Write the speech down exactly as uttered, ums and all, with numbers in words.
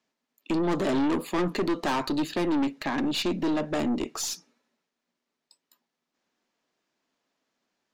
Il modello fu anche dotato di freni meccanici della Bendix.